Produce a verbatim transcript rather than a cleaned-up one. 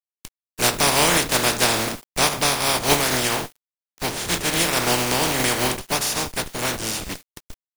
La parole est à Madame Barbara Romagnan, pour soutenir l'amendement numéro trois cent quatre-vingt-dix-huit.